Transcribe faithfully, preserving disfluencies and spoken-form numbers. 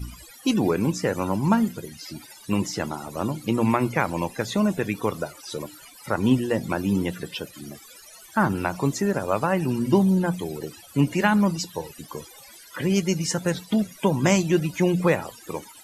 I due non si erano mai presi, non si amavano e non mancavano occasione per ricordarselo, fra mille maligne frecciatine. Anna considerava Weil un dominatore, un tiranno dispotico. Crede di saper tutto meglio di chiunque altro,